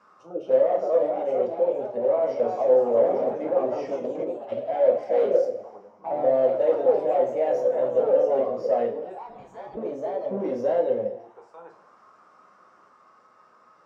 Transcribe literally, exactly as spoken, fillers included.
Zoals in volgens de Russians over people shooting an Arab face, but they will try gas and the bullet inside. Who is enemy?